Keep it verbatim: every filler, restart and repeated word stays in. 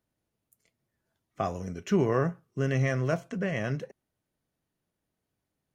Following the tour, Linehan left the band